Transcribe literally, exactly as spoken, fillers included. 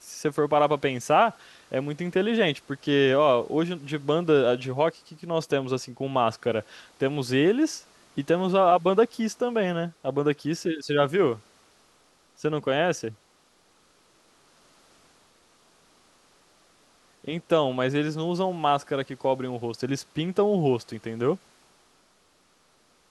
se você for parar pra pensar, é muito inteligente, porque, ó, hoje de banda de rock, o que, que nós temos, assim, com Máscara? Temos eles e temos a, a banda Kiss também, né? A banda Kiss, você você já viu? Você não conhece? Então, mas eles não usam máscara que cobrem o rosto, eles pintam o rosto, entendeu?